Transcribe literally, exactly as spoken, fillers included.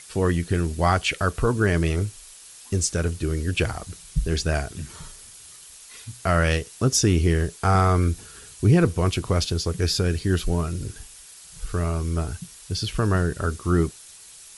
for you can watch our programming instead of doing your job. There's that. All right, let's see here. Um, we had a bunch of questions. Like I said, here's one from, uh, this is from our, our group.